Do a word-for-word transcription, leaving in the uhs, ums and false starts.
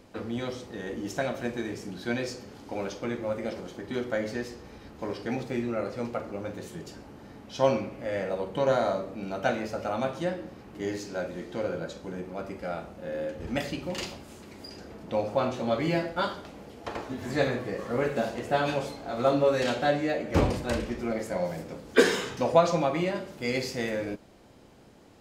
Los míos eh, y están al frente de instituciones como la Escuela Diplomática de los respectivos países con los que hemos tenido una relación particularmente estrecha. Son eh, la doctora Natalia Satalamacchia, que es la directora de la Escuela Diplomática eh, de México, don Juan Somavía. Ah, precisamente, Roberta, estábamos hablando de Natalia y que vamos a dar el título en este momento. Don Juan Somavía, que es el